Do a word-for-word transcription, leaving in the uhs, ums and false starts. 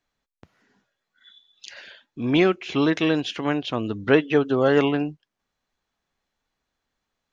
Mute little instruments on the bridge of the violin.